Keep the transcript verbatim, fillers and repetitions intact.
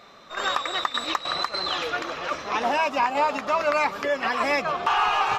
على الهادي على الهادي الدوري رايح فين على الهادي.